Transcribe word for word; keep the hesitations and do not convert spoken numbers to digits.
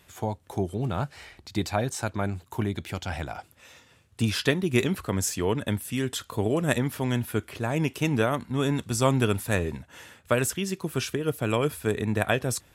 vor Corona. Die Details hat mein Kollege Piotr Heller. Die Ständige Impfkommission empfiehlt Corona-Impfungen für kleine Kinder nur in besonderen Fällen. Weil das Risiko für schwere Verläufe in der Altersgruppe